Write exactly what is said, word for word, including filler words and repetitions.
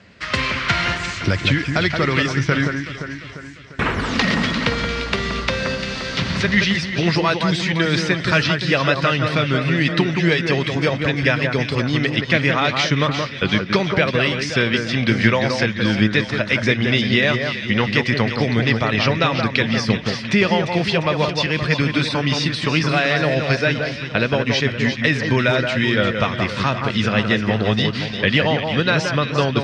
L'actu avec toi Loris, salut. Salut Gilles, bonjour à tous. Une scène tragique hier matin, une femme nue et tondue a été retrouvée en pleine garrigue entre Nîmes et Caveyrac, chemin de Camp-de-Perdrix, victime de violence. Elle devait être examinée hier. Une enquête est en cours menée par les gendarmes de Calvisson. Téhéran confirme avoir tiré près de deux cents missiles sur Israël en représailles à la mort du chef du Hezbollah tué par des frappes israéliennes vendredi. L'Iran menace maintenant de